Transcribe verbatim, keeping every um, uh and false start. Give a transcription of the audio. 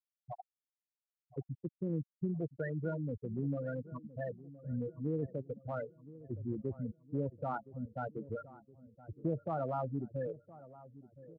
Between Timber Frame with the boomerang head, and what really sets it apart is the addition of steel shot inside the grip. The steel shot allows you to put